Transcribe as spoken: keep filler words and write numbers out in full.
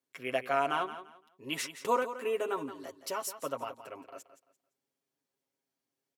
क्रीडकानां निष्ठुरक्रीडनं लज्जास्पदमात्रम् अस्ति।